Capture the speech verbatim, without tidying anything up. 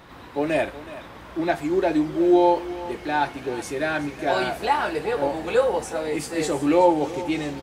poner una figura de un búho de plástico, de cerámica. O inflables, veo como globos a veces. Esos globos que tienen